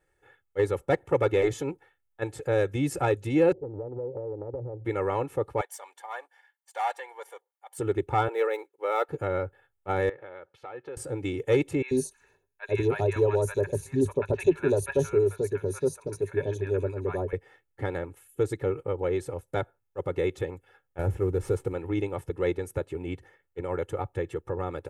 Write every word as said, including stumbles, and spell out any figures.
ways of backpropagation. And uh, these ideas, in one way or another, have been around for quite some time, starting with the absolutely pioneering work uh, by uh, Psaltis in the eighties. The idea was that at least for particular special physical systems, if you engineer them in the right way, can have physical uh, ways of backpropagating uh, through the system and reading of the gradients that you need in order to update your parameters.